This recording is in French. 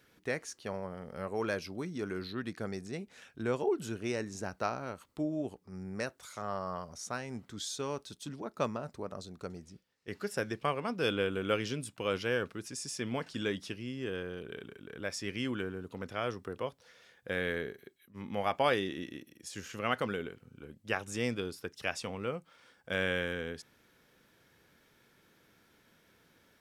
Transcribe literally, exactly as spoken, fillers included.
textes qui ont un, un rôle à jouer. Il y a le jeu des comédiens. Le rôle du réalisateur pour mettre en scène tout ça, tu, tu le vois comment, toi, dans une comédie? Écoute, ça dépend vraiment de l'origine du projet un peu. Tu sais, si c'est moi qui l'ai écrit, euh, la série ou le, le court-métrage ou peu importe, euh, mon rapport est, est... Je suis vraiment comme le, le, le gardien de cette création-là. Euh,